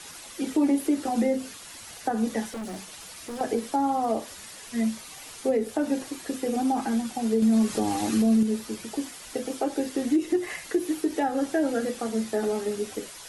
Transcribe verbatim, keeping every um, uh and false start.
il faut laisser tomber sa vie personnelle. Tu vois, et ça, ouais. Ouais, ça, je trouve que c'est vraiment un inconvénient dans, dans le métier. Du coup, c'est pour ça que je te dis que si c'était à refaire, je n'allais pas refaire la vérité.